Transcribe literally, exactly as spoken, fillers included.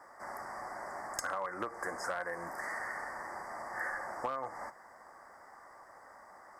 how it looked inside, and well,